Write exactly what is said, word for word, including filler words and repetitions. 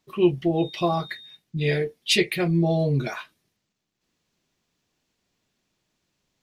local ballpark near Chickamauga.